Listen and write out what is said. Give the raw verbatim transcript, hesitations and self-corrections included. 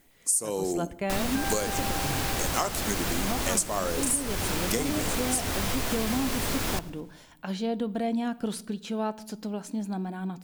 So, but in our community, as far as gay men, a že je dobré nějak rozklíčovat, co to vlastně znamená na